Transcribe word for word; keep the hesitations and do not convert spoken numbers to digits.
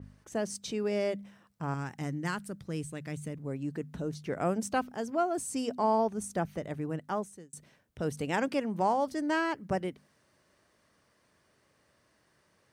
access to it. Uh, and that's a place, like I said, where you could post your own stuff as well as see all the stuff that everyone else is posting. I don't get involved in that, but it